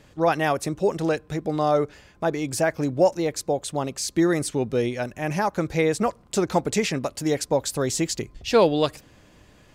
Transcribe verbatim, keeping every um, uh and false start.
Right now, it's important to let people know maybe exactly what the Xbox One experience will be and, and how it compares not to the competition, but to the Xbox three sixty. Sure. Well, look,